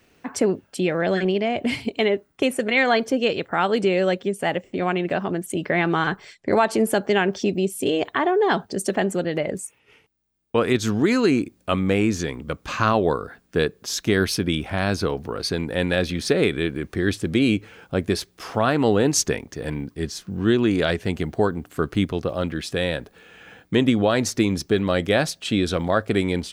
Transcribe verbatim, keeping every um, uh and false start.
to, do you really need it? In a case of an airline ticket, you probably do. Like you said, if you're wanting to go home and see grandma, if you're watching something on Q V C, I don't know. Just depends what it is. Well, it's really amazing the power that scarcity has over us. And and as you say, it, it appears to be like this primal instinct. And it's really, I think, important for people to understand. Mindy Weinstein's been my guest. She is a marketing and